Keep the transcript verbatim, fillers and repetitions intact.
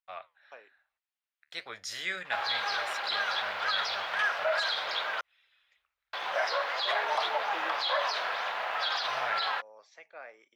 はい。結構自由な雰囲気が好きなんじゃないかなと思ったんですけど。そうですね、僕もはい。あの、世界